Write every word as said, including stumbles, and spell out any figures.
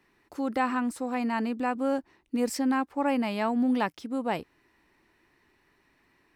दुखु दाहां सहायनानैब्लाबो नेर्सोना फरायनायाव मुं लाखिबोबाय.